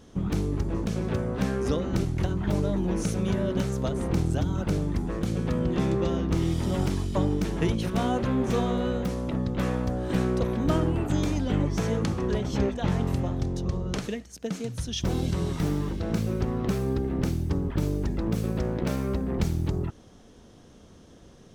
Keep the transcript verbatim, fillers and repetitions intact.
Soll, kann oder muss mir das was sagen? Überleg noch, ob ich fragen soll. Doch Mann, sie lächelt, lächelt einfach toll. Vielleicht ist es besser jetzt zu schweigen.